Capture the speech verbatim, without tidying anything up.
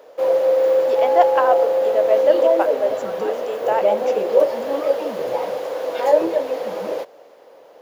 He ended up in a random department doing data entry work.